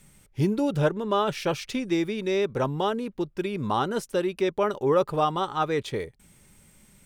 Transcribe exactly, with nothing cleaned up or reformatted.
હિન્દુ ધર્મમાં ષષ્ઠી દેવીને બ્રહ્માની પુત્રી માનસ તરીકે પણ ઓળખવામાં આવે છે.